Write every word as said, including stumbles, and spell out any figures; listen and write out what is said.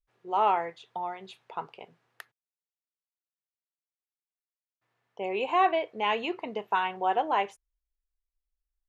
large orange pumpkin. There you have it. Now you can define what a life